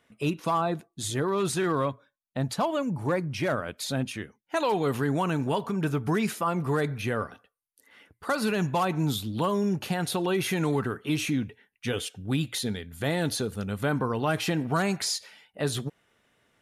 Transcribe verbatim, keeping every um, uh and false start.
eight five zero zero and tell them Greg Jarrett sent you. Hello, everyone, and welcome to The Brief. I'm Greg Jarrett. President Biden's loan cancellation order, issued just weeks in advance of the November election, ranks as